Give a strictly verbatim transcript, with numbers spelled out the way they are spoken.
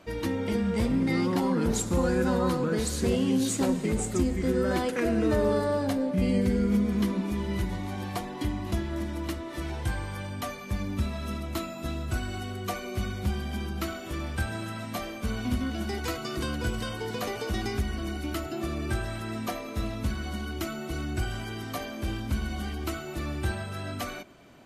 And then I gonna spoil all by saying something stupid like I love you.